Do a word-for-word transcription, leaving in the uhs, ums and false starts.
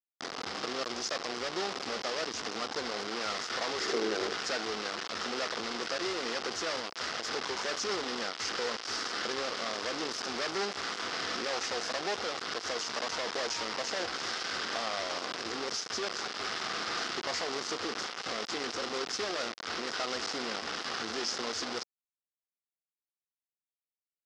Например, в две тысячи десятом году мой товарищ познакомил меня с промышленным тяговыми аккумуляторными батареями. И эта тема настолько ухватила меня, что, например, в две тысячи одиннадцатом году я ушел с работы, достаточно хорошо оплачиваем, пошел в университет и пошел в институт химии твердого тела, механохимия, здесь в Новосибирске.